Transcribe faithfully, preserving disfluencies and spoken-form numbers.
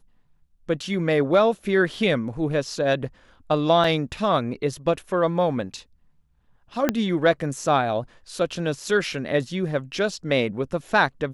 But you may well fear him who has said, "A lying tongue is but for a moment." How do you reconcile such an assertion as you have just made with the fact of